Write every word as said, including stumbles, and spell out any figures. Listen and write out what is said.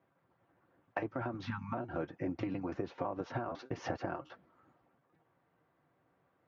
Abraham's young manhood in dealing with his father's house is set out.